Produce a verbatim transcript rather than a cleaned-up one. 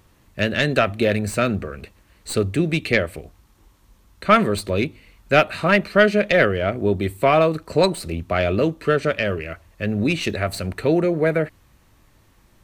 and end up getting sunburned, so do be careful. Conversely, that high-pressure area will be followed closely by a low-pressure area, and we should have some colder weather.